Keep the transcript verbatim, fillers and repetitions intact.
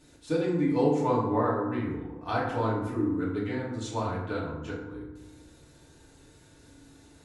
Setting the Ultron wire reel, I climbed through and began to slide down gently.